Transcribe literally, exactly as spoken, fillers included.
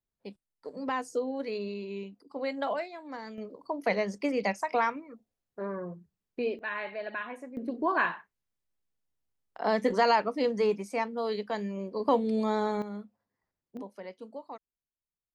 Thì cũng Basu thì cũng không đến nỗi nhưng mà cũng không phải là cái gì đặc sắc lắm. Ừ. Thì bà về là bà hay xem phim Trung Quốc à? Ờ, thực ra là có phim gì thì xem thôi chứ còn cũng không uh, buộc phải là Trung Quốc hoặc